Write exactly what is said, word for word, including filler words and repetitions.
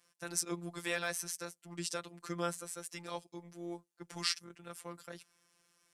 dann ist irgendwo gewährleistet, dass du dich darum kümmerst, dass das Ding auch irgendwo gepusht wird und erfolgreich